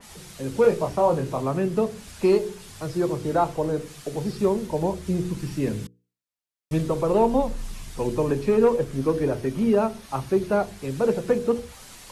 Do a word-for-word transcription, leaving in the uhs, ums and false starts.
el jueves pasado en el Parlamento, que han sido consideradas por la oposición como insuficientes. Milton Perdomo, productor lechero, explicó que la sequía afecta en varios aspectos,